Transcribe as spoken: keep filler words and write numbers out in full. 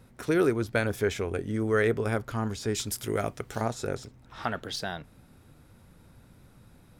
clearly was beneficial, that you were able to have conversations throughout the process. one hundred percent.